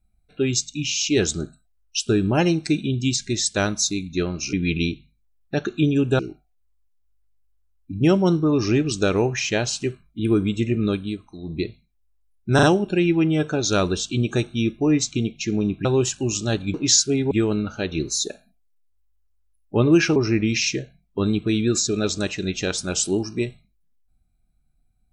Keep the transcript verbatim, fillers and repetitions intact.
то есть исчезнуть с той маленькой индийской станции, где он жил, так и не удалось. Днем он был жив, здоров, счастлив, его видели многие в клубе. На утро его не оказалось, и никакие поиски ни к чему не удалось узнать, где из своего где он находился. Он вышел из жилища, он не появился в назначенный час на службе.